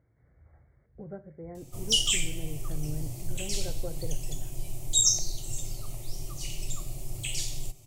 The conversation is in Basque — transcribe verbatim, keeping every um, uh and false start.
Udaberrian iruzkin nahi izan nuen Durangorako atera zela.